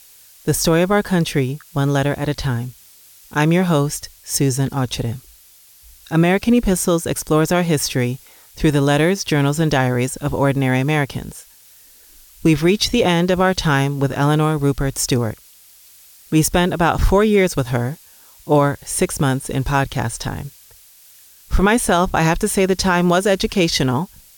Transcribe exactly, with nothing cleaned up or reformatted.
The story of our country, one letter at a time. I'm your host, Susan Ochere. American Epistles explores our history through the letters, journals, and diaries of ordinary Americans. We've reached the end of our time with Eleanor Rupert Stewart. We spent about four years with her, or six months in podcast time. For myself, I have to say the time was educational